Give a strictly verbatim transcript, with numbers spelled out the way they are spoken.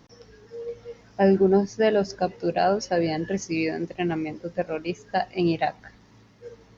Algunos de los capturados habían recibido entrenamiento terrorista en Irak.